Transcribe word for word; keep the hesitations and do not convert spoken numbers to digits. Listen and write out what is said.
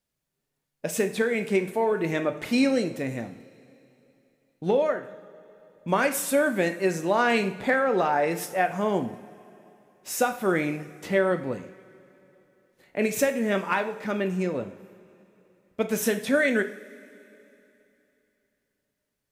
A centurion came forward to him, appealing to him. "Lord, my servant is lying paralyzed at home, suffering terribly." And he said to him, "I will come and heal him." But the centurion